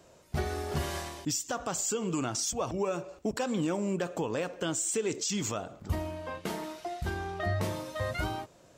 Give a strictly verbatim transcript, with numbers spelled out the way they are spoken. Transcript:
Está passando na sua rua o caminhão da coleta seletiva.